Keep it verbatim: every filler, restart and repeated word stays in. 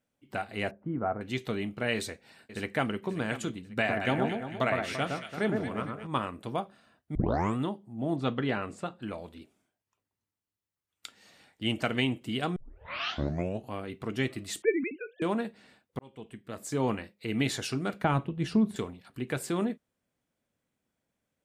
è attiva al registro delle imprese delle Camere di Commercio di Bergamo, Brescia, Cremona, Mantova, Milano, Monza, Brianza, Lodi. Gli interventi a sono uh, i progetti di sperimentazione, prototipazione e messa sul mercato di soluzioni, applicazioni